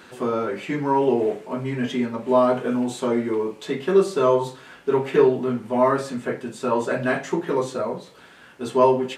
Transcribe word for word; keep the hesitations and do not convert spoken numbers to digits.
for humoral or immunity in the blood, and also your T killer cells that'll kill the virus infected cells and natural killer cells as well, which